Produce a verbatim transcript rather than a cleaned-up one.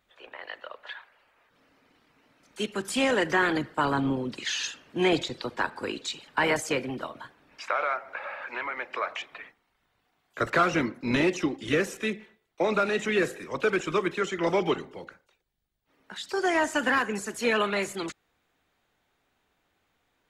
Ti mene dobro. Ti po cijele dane palamudiš. Neće to tako ići, a ja sjedim doma. Stara, nemoj me tlačiti. Kad kažem neću jesti, onda neću jesti. Od tebe ću dobiti još i glavobolju pogati. A što da ja sad radim sa cijelom mesnom?